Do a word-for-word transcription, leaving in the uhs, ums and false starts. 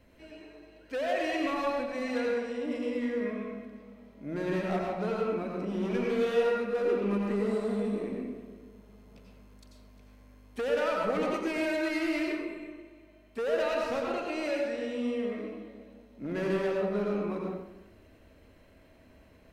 तेरी मौत भी अजीम मेरे अब्दुल मतीन मेरे अब्दुल मतीन तेरा खुल्क भी अजीम तेरा सब्र भी अजीम मेरे अब्दुल मतीन